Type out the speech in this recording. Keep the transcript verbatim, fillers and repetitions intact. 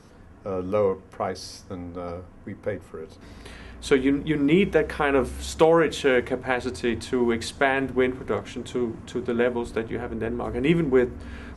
a lower price than uh, we paid for it. So you you need that kind of storage uh, capacity to expand wind production to, to the levels that you have in Denmark. And even with